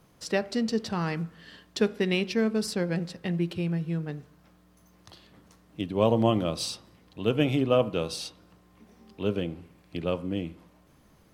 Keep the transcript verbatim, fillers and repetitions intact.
stepped into time, took the nature of a servant, and became a human. He dwelt among us. Living, he loved us. Living, he loved me.